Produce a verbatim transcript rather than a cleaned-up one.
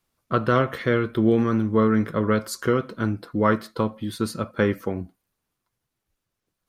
A darkhaired woman wearing a red skirt and white top uses a payphone.